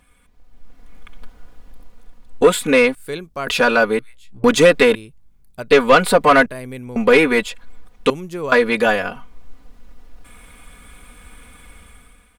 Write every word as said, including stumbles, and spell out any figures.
ਉਸ ਨੇ ਫਿਲਮ ਪਾਠਸ਼ਾਲਾ ਵਿੱਚ ਮੁਝੇ ਤੇਰੀ ਅਤੇ ones upon a time in Mumbai ਵਿੱਚ ਤੁਮ ਜੋ ਆਏ ਵੀ ਗਾਇਆ।